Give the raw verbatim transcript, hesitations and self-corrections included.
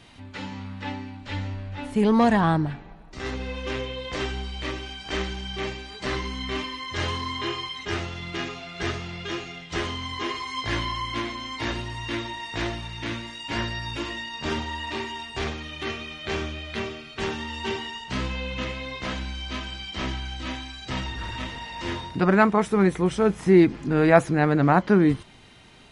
Filmorama. Dobar dan, poštovani slušalci, ja sam Nevena Matović.